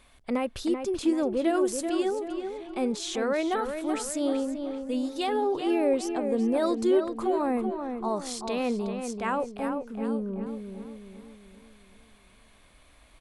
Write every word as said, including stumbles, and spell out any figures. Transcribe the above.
And I peeped, and I peeped into the widow's field, field, and sure and enough sure were seen the yellow ears of the mildewed corn, corn, all standing stout and green.